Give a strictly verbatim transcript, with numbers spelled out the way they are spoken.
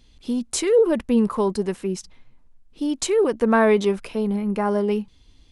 He too had been called to the feast, he too at the marriage of Cana in Galilee.